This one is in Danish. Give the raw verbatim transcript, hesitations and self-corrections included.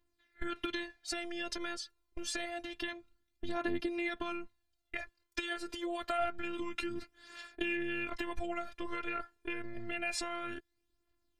Hørte du det, sagde Mia til Mads. Nu sagde han det igen. Vi har det ikke en nærbolle. Ja, det er altså de ord, der er blevet udgivet. Øh, og det var Pola, du hørte her. Øh, men altså...